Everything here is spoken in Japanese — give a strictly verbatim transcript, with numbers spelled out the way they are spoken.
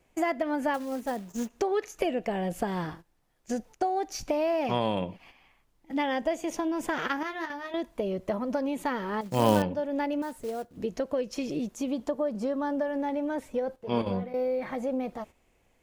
だってもさ、もうさ、ずっと落ちてるからさ、ずっと落ちて、だから私そのさ、上がる上がるって言って本当にさ、じゅうまんドルなりますよ、ビットコイン 1, いちビットコインじゅうまんドルなりますよって言われ始めた